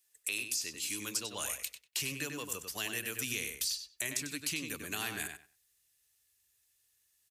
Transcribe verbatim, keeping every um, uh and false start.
Apes and humans alike. Kingdom of the Planet of the Apes. Enter the kingdom in IMAX.